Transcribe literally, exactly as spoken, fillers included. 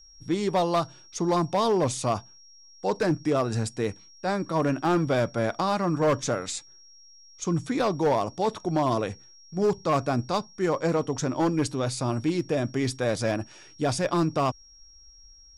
viivalla, sulla on pallossa potentiaalisesti tämän kauden M V P Aaron Rodgers, sun field goal, potkumaali, muuttaa tämän tappioerotuksen onnistuessaan viiteen pisteeseen, ja se antaa